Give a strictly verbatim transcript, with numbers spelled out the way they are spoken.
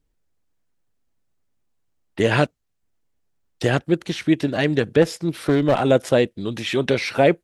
Der hat, der hat mitgespielt in einem der besten Filme aller Zeiten und ich unterschreibe